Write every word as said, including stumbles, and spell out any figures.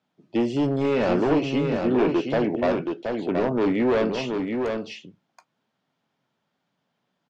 désigner à l'origine l'île de Taïwan selon le yuan, le yuan chi.